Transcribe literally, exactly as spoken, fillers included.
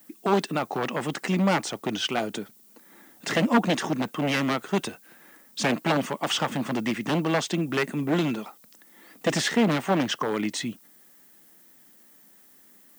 ooit een akkoord over het klimaat zou kunnen sluiten. Het ging ook niet goed met premier Mark Rutte. Zijn plan voor afschaffing van de dividendbelasting bleek een blunder. Dit is geen hervormingscoalitie.